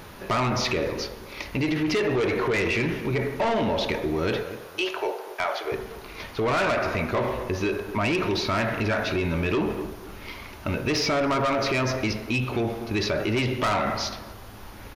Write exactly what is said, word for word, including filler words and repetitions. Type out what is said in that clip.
balance scales. Indeed, if we take the word equation, we can almost get the word equal out of it. So what I like to think of is that my equal sign is actually in the middle, and that this side of my balance scales is equal to this side. It is balanced.